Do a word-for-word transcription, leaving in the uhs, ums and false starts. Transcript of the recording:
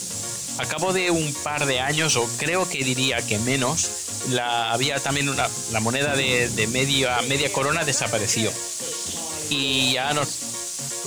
A cabo de un par de años, o creo que diría que menos, la, había también una, la moneda de, de media, media corona desapareció. Y ya nos,